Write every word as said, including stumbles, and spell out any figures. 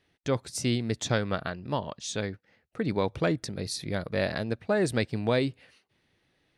Doherty, Mitoma and March. So pretty well played to most of you out there. And the players making way,